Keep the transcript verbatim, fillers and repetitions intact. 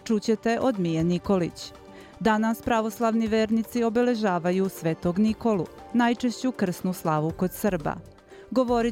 Čućete od Mije Nikolić. Danas pravoslavni vernici obeležavaju Svetog Nikolu, najčešću krsnu slavu kod Srba. Govorit